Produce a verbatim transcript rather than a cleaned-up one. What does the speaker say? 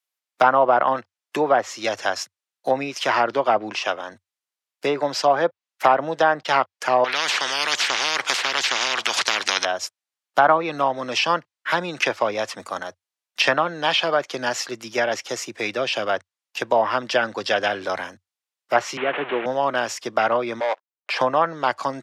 بنابر آن دو وصیت است، امید که هر دو قبول شوند. بیگم صاحب فرمودند که حق تعالی شما را چهار پسر و چهار دختر داده است. برای نام و نشان همین کفایت می کند. چنان نشود که نسل دیگر از کسی پیدا شود که با هم جنگ و جدل دارند. وصیت دوم آن است که برای ما چنان مکان